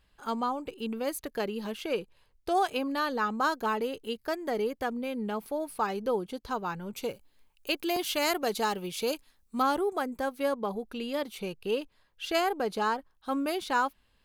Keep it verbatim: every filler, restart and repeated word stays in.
Amount invest કરી હશે તો એમના લાંબા ગાળે એકંદરે તમને નફો ફાયદો જ થવાનો છે. એટલે શૅરબજાર વિશે મારું મંતવ્ય બહુ ક્લિયર છે કે શૅરબજાર હંમેશાં